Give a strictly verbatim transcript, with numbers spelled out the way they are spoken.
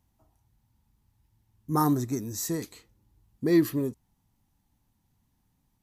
Mama's getting sick. Maybe from the